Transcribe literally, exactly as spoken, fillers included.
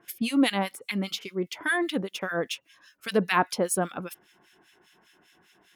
a few minutes, and then she returned to the church for the baptism of a